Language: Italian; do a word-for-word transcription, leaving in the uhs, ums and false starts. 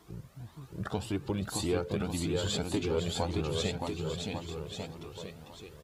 il costo di polizia te lo divide su sette giorni, quanto giorni?